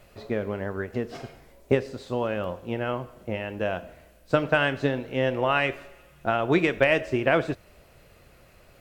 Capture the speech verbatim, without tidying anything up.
It's good whenever it hits hits the soil, you know. And uh, sometimes in in life uh, we get bad seed. I was just